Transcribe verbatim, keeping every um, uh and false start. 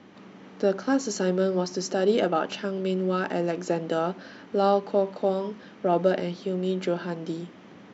The class assignment was to study about Chan Meng Wah Alexander Lau Kuo Kwong Robert and Hilmi Johandi